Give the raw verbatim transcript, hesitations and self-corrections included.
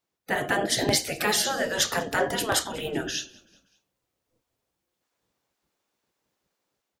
tratándose en este caso de dos cantantes masculinos.